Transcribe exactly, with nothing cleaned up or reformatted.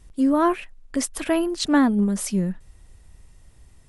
You are a strange man, monsieur.